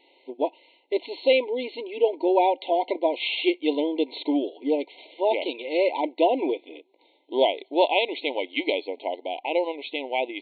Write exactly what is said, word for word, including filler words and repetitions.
What? It's the same reason you don't go out talking about shit you learned in school. You're like, fucking yeah. A, I'm done with it. Right. Well, I understand why you guys don't talk about it. I don't understand why these